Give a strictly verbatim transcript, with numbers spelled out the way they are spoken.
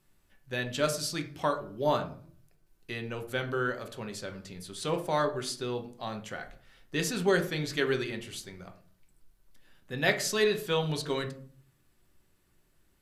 Then Justice League Part one in November of twenty seventeen. So, so far, we're still on track. This is where things get really interesting, though. The next slated film was going to...